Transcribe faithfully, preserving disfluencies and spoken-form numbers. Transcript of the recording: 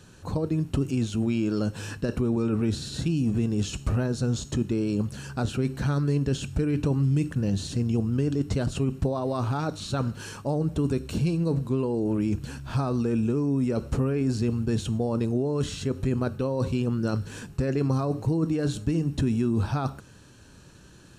according to his will, that we will receive in his presence today, as we come in the spirit of meekness, in humility, as we pour our hearts um, unto the King of glory. Hallelujah. Praise him this morning. Worship him, adore him, um, tell him how good he has been to you. How